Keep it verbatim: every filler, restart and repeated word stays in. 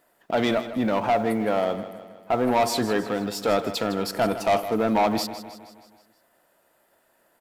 I mean, you know, having uh, having lost to Great Britain to start the tournament was kind of tough for them, obviously.